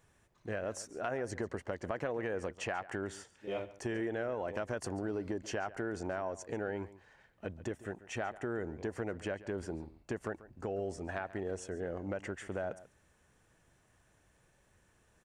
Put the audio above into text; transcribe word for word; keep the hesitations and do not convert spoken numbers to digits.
Yeah, that's. I think that's a good perspective. I kind of look at it as like chapters, yeah. too. You know, like I've had some really good chapters, and now it's entering a different chapter and different objectives and different goals and happiness or you know metrics for that.